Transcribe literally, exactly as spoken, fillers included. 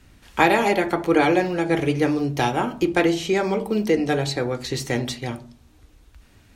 Ara era caporal en una guerrilla muntada i pareixia molt content de la seua existència.